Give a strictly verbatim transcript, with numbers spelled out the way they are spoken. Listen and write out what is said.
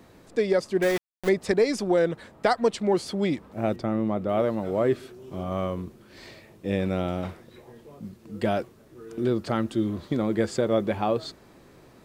Yesterday made today's win that much more sweet. I had time with my daughter and my wife, um, and uh, got a little time to, you know, get set out of the house.